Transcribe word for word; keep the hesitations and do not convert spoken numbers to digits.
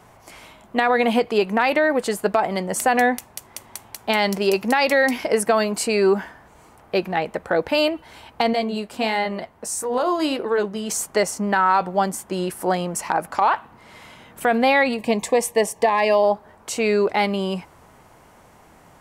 Now we're going to hit the igniter, which is the button in the center, and the igniter is going to ignite the propane, and then you can slowly release this knob once the flames have caught. From there, you can twist this dial to any